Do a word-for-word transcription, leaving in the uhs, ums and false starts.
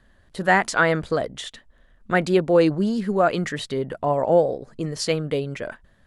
To that I am pledged. My dear boy, we who are interested are all in the same danger.